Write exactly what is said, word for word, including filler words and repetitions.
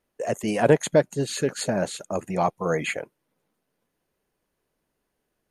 at the unexpected success of the operation.